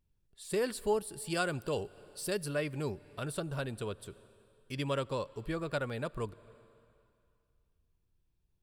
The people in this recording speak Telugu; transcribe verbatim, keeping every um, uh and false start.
సేల్స్ ఫోర్స్ సిఆర్ఎమ్ తో సేజ్ లైవ్ ను అనుసంధానించవచ్చు, ఇది మరొక ఉపయోగకరమైన ప్రోగ్రామ్.